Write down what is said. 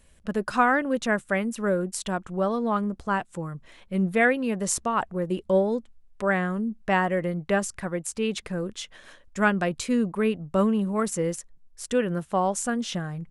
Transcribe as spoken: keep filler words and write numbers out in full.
But the car in which our friends rode stopped well along the platform and very near the spot where the old, brown, battered, and dust-covered stagecoach, drawn by two great bony horses, stood in the fall sunshine.